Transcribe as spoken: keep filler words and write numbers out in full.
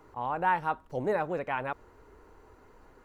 อ๋อได้ครับผมนี่แหละผู้จัดการครับ